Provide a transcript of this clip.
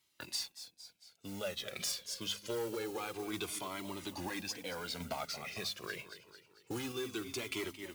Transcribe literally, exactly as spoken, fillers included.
Legends, whose four-way rivalry defined one of the greatest eras in boxing history, relive their decade of